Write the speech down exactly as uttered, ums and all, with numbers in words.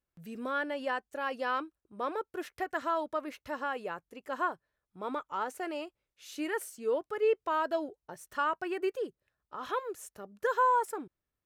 विमानयात्रायां मम पृष्ठतः उपविष्टः यात्रिकः मम आसने शिरस्योपरि पादौ अस्थापयदिति अहं स्तब्धः आसम्।